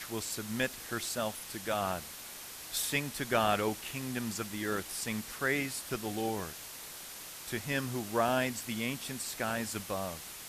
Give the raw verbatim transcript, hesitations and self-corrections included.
will submit herself to God. Sing to God, O kingdoms of the earth. Sing praise to the Lord, to him who rides the ancient skies above.